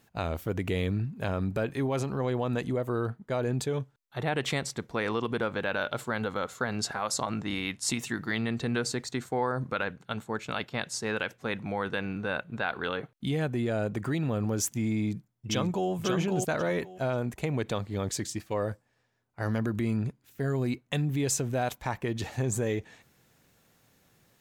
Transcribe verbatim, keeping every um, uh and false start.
uh, for the game, um, but it wasn't really one that you ever got into? I'd had a chance to play a little bit of it at a, a friend of a friend's house on the see-through green Nintendo sixty-four, but I unfortunately I can't say that I've played more than that, that really. Yeah, the uh, the green one was the jungle the version, jungle, is that right? Uh, it came with Donkey Kong sixty-four. I remember being fairly envious of that package as a